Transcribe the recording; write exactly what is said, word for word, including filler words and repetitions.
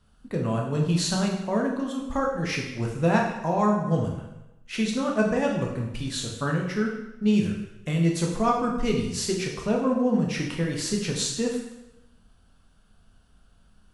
Moving on, when he signed articles of partnership with that R woman. She's not a bad-looking piece of furniture, neither, and it's a proper pity such a clever woman should carry such a stiff